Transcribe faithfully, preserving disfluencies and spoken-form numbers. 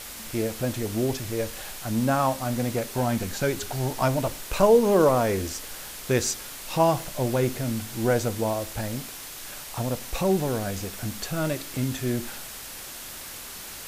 here, plenty of water here, and now I'm going to get grinding. So it's gr I want to pulverize this half-awakened reservoir of paint. I want to pulverize it and turn it into